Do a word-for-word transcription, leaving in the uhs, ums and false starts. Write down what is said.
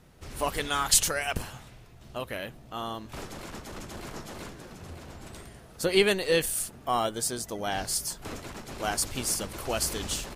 Fucking Nox trap. Okay, um... so even if uh, this is the last, last piece of questage,